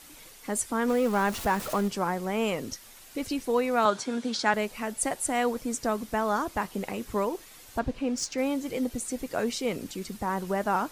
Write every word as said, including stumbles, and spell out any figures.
has finally arrived back on dry land. fifty-four-year-old Timothy Shattuck had set sail with his dog Bella back in April, but became stranded in the Pacific Ocean due to bad weather